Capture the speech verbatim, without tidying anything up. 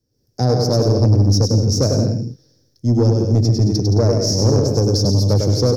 outside of one hundred and seven percent, you weren't admitted into the race unless there was some special